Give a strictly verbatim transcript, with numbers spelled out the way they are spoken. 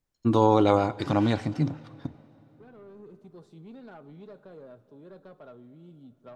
la economía argentina. Claro, es, es tipo, si vienen a vivir acá y a estudiar acá para vivir y trabajar